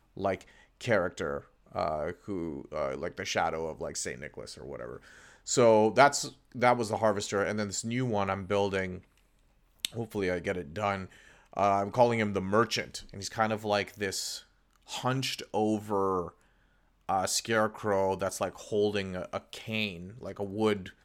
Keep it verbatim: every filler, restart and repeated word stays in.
like character uh, who uh, like the shadow of like Saint Nicholas or whatever. So that's that was the Harvester, and then this new one I'm building. Hopefully I get it done. Uh, I'm calling him the Merchant, and he's kind of like this hunched over uh, scarecrow that's like holding a, a cane, like a wood